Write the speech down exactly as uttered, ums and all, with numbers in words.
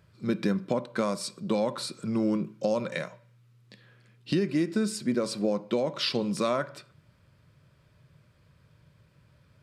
mit dem Podcast Dogs nun on air. Hier geht es, wie das Wort Dog schon sagt,